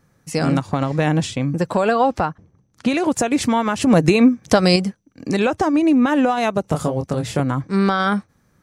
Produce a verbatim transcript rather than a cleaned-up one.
נכון, הרבה אנשים. זה כל אירופה. גילי רוצה לשמוע משהו מדהים? תמיד. לא תאמיני מה לא היה בתחרות הראשונה. מה?